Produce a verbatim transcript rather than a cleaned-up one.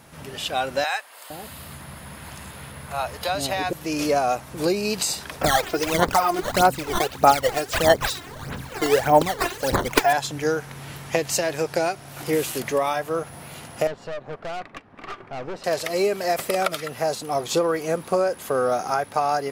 Get a shot of that. Uh, it does have the uh, leads uh, for the intercom and stuff. You just have to buy the headsets for your helmet. That's the passenger headset hookup. Here's the driver headset hookup. Uh, this has A M, F M, and then it has an auxiliary input for uh, iPod.